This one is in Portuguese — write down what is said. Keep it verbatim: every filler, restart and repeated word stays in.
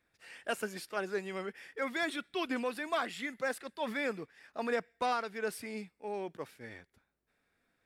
Essas histórias animam. Eu vejo tudo, irmãos, eu imagino, parece que eu estou vendo. A mulher para, vira assim, ô profeta,